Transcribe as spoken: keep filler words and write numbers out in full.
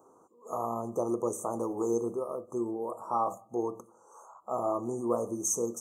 uh, developers find a way to do, to have both uh, M I U I V six